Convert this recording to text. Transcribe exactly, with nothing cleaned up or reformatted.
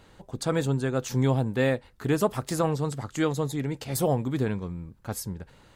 고참의 존재가 중요한데 그래서 박지성 선수, 박주영 선수 이름이 계속 언급이 되는 것 같습니다.